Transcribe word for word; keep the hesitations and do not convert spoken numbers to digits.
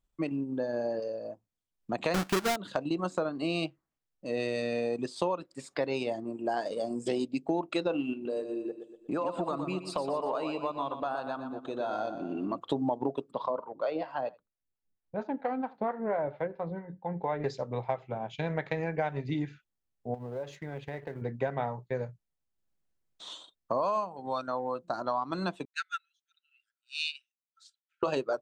نعمل آه، مكان كده نخليه مثلا ايه، آه، للصور التذكارية، يعني الع- يعني زي ديكور كده، ال- يقفوا جنبيه يتصوروا أي بانر بقى جنبه كده مكتوب مبروك التخرج، أي حاجة. لازم كمان نختار فريق تنظيم يكون كويس قبل الحفلة عشان المكان يرجع نضيف ومبقاش فيه مشاكل للجامعة وكده. اه، هو لو لو عملنا في الجبل كله هيبقى